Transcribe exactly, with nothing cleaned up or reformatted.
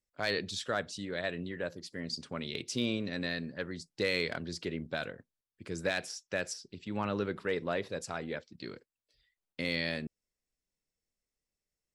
I described to you, I had a near-death experience in twenty eighteen, and then every day I'm just getting better, because that's, that's, if you want to live a great life, that's how you have to do it. And